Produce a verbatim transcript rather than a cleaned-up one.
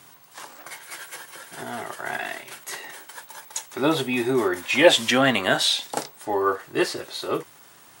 Alright. For those of you who are just joining us for this episode,